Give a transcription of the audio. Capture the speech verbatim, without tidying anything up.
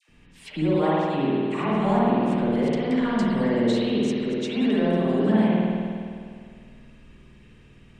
Feel like you add value for lift and contemplated sheets with Jupiter Illuminate.